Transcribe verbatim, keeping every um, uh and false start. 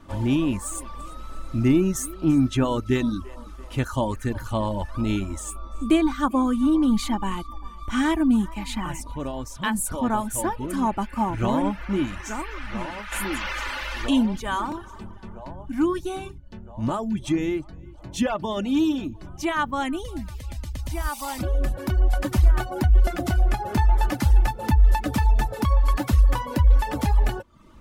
نیست. نیست اینجا دل که خاطر خواه نیست. دل هوایی می شود، پر می کشد از خراسان, از خراسان تا به کابل. راه نیست. راه نیست. اینجا روی موج جوانی. جوانی جوانی